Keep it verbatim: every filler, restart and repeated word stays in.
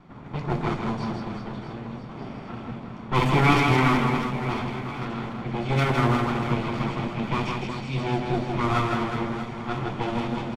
Because you never know what to do. It's easier to go out and